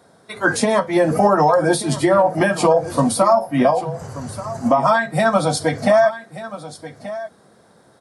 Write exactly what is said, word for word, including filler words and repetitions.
Champion four-door. This is Gerald Mitchell from Southfield. Behind him is a spectacular.